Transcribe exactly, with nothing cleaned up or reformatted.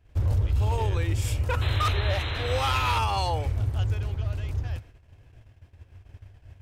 Holy, Holy shit! shit. Wow!